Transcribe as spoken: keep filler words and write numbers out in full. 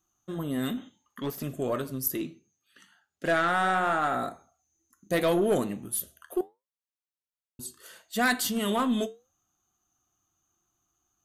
da manhã, ou cinco horas, não sei, pra pegar o ônibus. Já tinha uma multa